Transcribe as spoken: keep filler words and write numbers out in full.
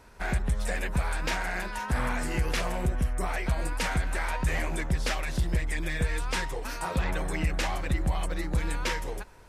Standing by nine, high heels on, right on time. Goddamn, look at shawty, she making that ass tickle. I like the way it wobbity wobbity when it wiggle.